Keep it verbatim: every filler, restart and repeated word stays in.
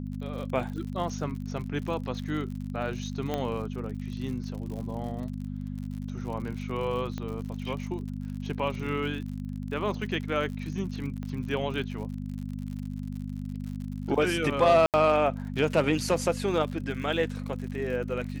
Euh, ouais. De un, ça me ça me plaît pas parce que bah justement, euh, tu vois, la cuisine c'est redondant, toujours la même chose. Enfin, euh, tu vois, je trouve, je sais pas, je, il y avait un truc avec la cuisine qui me qui me dérangeait, tu vois. Ouais, c'était euh... pas. Genre, t'avais une sensation d'un peu de mal-être quand t'étais dans la cuisine.